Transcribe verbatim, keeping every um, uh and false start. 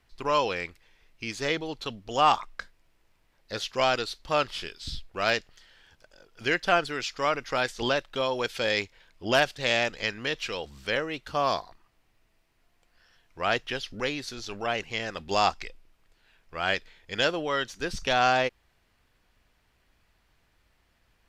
throwing, he's able to block Estrada's punches, right? There are times where Estrada tries to let go with a left hand, and Mitchell, very calm, right, just raises the right hand to block it, right? In other words, this guy